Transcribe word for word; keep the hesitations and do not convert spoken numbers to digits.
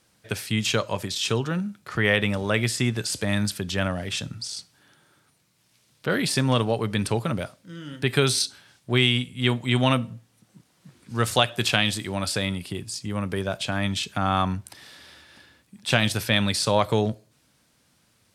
the future of his children, creating a legacy that spans for generations. Very similar to what we've been talking about, mm. because we you you want to reflect the change that you want to see in your kids. You want to be that change, um, change the family cycle.